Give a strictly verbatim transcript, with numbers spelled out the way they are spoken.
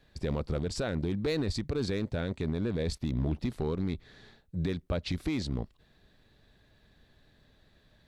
stiamo attraversando. Il bene si presenta anche nelle vesti multiformi del pacifismo.